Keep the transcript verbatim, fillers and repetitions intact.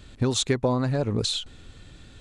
he'll skip on ahead of us.